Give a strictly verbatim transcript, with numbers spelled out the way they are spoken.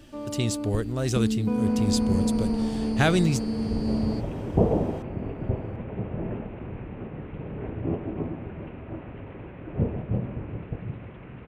the team sport and a lot of these other team or team sports, but having these